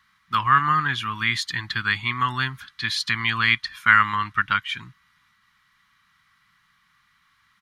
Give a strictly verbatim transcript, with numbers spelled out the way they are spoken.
The hormone is released into the hemolymph to stimulate pheromone production.